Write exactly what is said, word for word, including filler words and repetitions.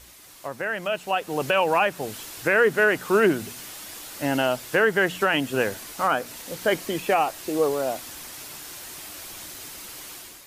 are very much like the Lebel rifles. Very, very crude and uh, very, very strange there. All right, let's take a few shots, see where we're at.